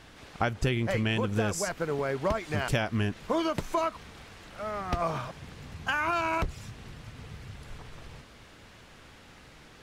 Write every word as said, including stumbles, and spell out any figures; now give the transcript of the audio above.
I've taken hey, command of this. Put that weapon away right now. Encampment. Who the fuck? Uh, ah!